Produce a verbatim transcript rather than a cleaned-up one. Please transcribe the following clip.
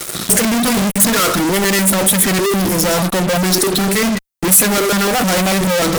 तो फिर मेरे हिसाब से फिर ज़्यादा कॉम्प्रोमाइज तो क्योंकि इससे मतलब होगा हाईलाइट होगा